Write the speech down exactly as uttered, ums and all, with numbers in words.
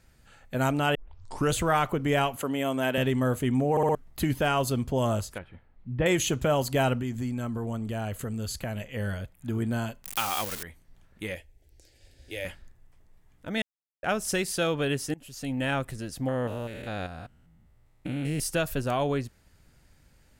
And I'm not. Chris Rock would be out for me on that. Eddie Murphy, more two thousand plus. Gotcha. Dave Chappelle's got to be the number one guy from this kind of era. Do we not? Uh, I would agree. Yeah. Yeah. I mean, I would say so, but it's interesting now because it's more. Uh, his stuff has always